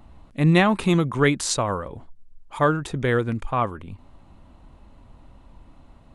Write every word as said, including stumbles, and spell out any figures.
And now came a great sorrow, harder to bear than poverty.